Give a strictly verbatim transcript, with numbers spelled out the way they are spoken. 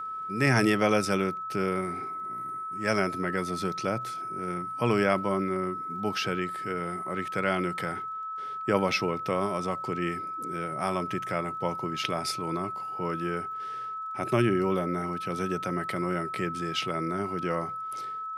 Néhány évvel ezelőtt jelent meg ez az ötlet. Valójában Bokserik, a Richter elnöke javasolta az akkori államtitkárnak, Palkovics Lászlónak, hogy hát nagyon jó lenne, hogyha az egyetemeken olyan képzés lenne, hogy a